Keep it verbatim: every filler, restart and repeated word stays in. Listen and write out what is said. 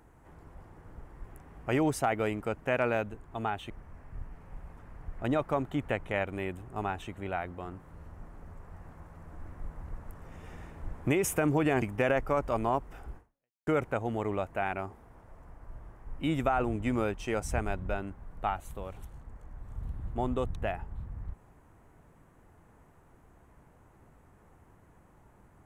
A jószágainkat tereled a másik. A nyakam kitekernéd a másik világban. Néztem, hogyan derekat a nap körte homorulatára. Így válunk gyümölcsé a szemedben, pásztor. Mondod te.